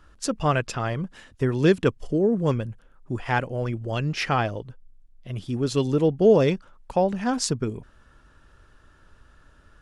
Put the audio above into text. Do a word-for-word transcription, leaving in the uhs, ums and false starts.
Once upon a time, there lived a poor woman who had only one child, and he was a little boy called Hassebu.